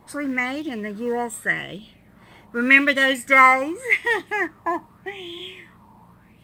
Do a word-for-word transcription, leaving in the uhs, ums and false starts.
Actually made in the U S A. Remember those days?